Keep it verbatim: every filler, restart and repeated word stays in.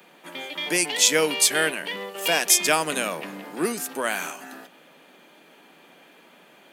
Big Joe Turner, Fats Domino, Ruth Brown.